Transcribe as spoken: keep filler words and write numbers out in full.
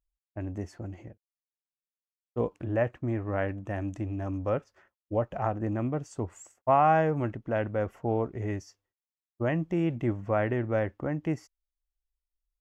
and this one here. So let me write them the numbers. What are the numbers? So five multiplied by four is twenty, divided by twenty